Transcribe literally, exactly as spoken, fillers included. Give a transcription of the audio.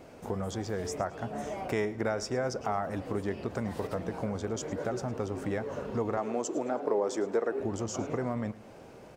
Conoce y se destaca que gracias al proyecto tan importante como es el Hospital Santa Sofía, logramos una aprobación de recursos supremamente